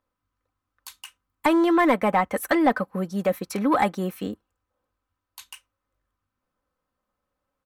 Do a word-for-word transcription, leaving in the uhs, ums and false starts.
An yi mana gada ta tsallaka kogi da fitilu a gefe.